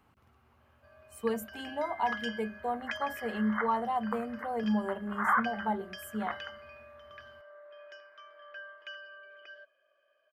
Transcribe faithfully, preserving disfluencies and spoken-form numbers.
Su estilo arquitectónico se encuadra dentro del modernismo valenciano.